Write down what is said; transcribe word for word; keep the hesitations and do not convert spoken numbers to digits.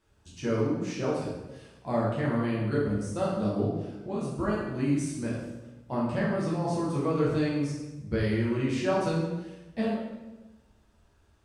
Joe Shelton. Our cameraman, grip, and stunt double was Brent Lee Smith. On cameras and all sorts of other things, Bailey Shelton. And